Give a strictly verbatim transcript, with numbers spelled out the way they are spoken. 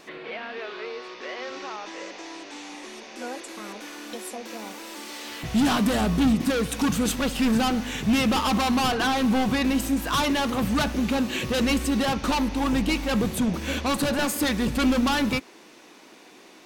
Ja, der Beat ist gut für Sprechgesang, nehme aber mal ein, wo wenigstens einer drauf rappen kann. Der nächste, der kommt ohne Gegnerbezug, außer das zählt, ich finde mein Gegner